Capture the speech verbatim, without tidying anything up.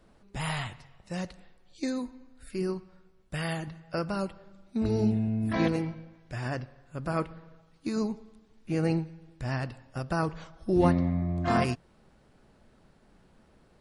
bad. That you feel bad about me feeling bad about you feeling bad about what I